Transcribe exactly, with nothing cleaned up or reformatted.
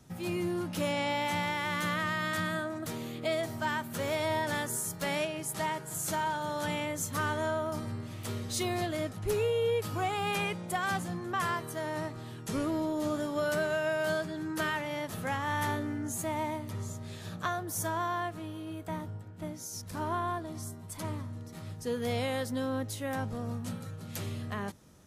If you can, if I fill a space that's always hollow, surely peak rate doesn't matter. Rule the world and marry Frances. I'm sorry that this call is tapped, so there's no trouble. I